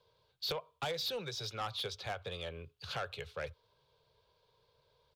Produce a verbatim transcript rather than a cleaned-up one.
So I assume this is not just happening in Kharkiv, right?